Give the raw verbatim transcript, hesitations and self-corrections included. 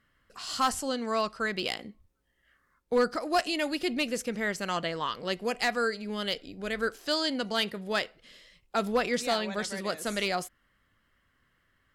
Hustlin' Royal Caribbean. Or what, you know, we could make this comparison all day long. Like whatever you want to, whatever, fill in the blank of what, of what you're selling yeah, versus what is. somebody else.